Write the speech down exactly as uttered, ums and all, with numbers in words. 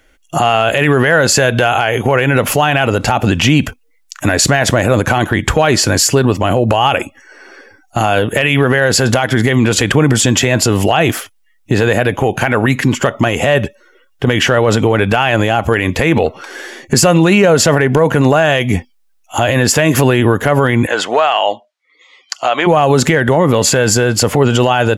Uh, Eddie Rivera said, uh, I, quote, I ended up flying out of the top of the Jeep and I smashed my head on the concrete twice and I slid with my whole body. Uh, Eddie Rivera says doctors gave him just a twenty percent chance of life. He said they had to, quote, kind of reconstruct my head to make sure I wasn't going to die on the operating table. His son Leo suffered a broken leg uh, and is thankfully recovering as well. Uh, meanwhile, Wiz Garrett Dormerville says it's the fourth of July that